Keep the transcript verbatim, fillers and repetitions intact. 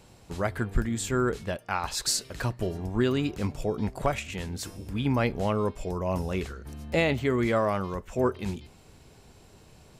record producer that asks a couple really important questions we might want to report on later. And here we are on a report in the